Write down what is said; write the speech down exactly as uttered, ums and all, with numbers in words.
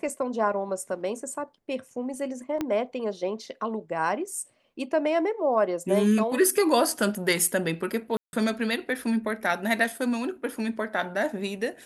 questão de aromas também, você sabe que perfumes eles remetem a gente a lugares e também a memórias, né? E por Então, isso que eu gosto tanto desse também, porque, pô, foi meu primeiro perfume importado. Na realidade, foi meu único perfume importado da vida.